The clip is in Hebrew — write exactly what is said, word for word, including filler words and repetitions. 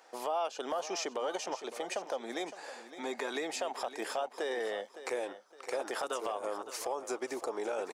של משהו שברגע שמחליפים שם את המילים, מגלים שם חתיכת... כן, חתיכת דבר. פרונט זה בדיוק המילה, אני